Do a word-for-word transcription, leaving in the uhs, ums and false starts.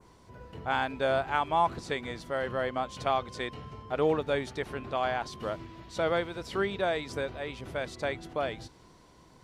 And uh, our marketing is very, very much targeted at all of those different diaspora. So over the three days that Asia Fest takes place,